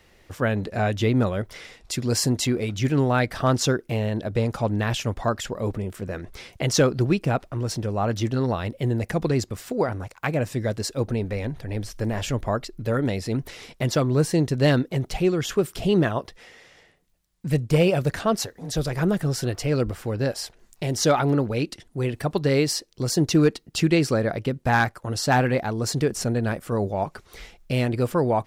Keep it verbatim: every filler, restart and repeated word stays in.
friend uh, Jay Miller to listen to a Judah and Eli concert, and a band called National Parks were opening for them. And so the week up, I'm listening to a lot of Judah and Eli, and then a couple days before, I'm like, I got to figure out this opening band. Their name's the National Parks. They're amazing. And so I'm listening to them, and Taylor Swift came out the day of the concert. And so I was like, I'm not going to listen to Taylor before this. And so I'm going to wait, wait a couple days, listen to it. Two days later, I get back on a Saturday. I listen to it Sunday night for a walk, and go for a walk.